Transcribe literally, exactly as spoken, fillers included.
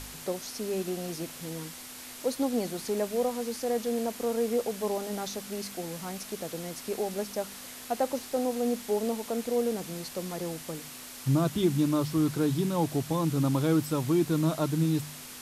вздовж цієї лінії зіткнення. Основні зусилля ворога зосереджені на прориві оборони наших військ у Луганській та Донецькій областях, а також встановленні повного контролю над містом Маріуполь. На півдні нашої країни окупанти намагаються вийти на адміністрацію.